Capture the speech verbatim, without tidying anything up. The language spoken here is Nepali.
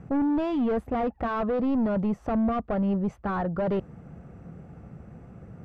उनले यसलाई कावेरी नदीसम्म पनि विस्तार गरे।